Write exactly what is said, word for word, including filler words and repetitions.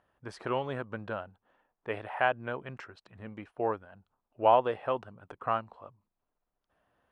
This could only have been done. They had had no interest in him before then, while they held him at the crime club.